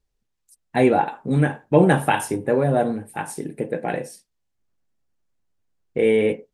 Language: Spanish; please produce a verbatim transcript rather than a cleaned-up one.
Ahí va, una, va una fácil, te voy a dar una fácil, ¿qué te parece? Eh,